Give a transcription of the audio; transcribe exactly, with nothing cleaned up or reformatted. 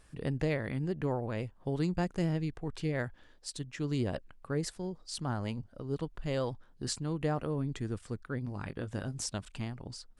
and there, in the doorway, holding back the heavy portiere, stood Juliet, graceful, smiling, a little pale, this no doubt owing to the flickering light of the unsnuffed candles.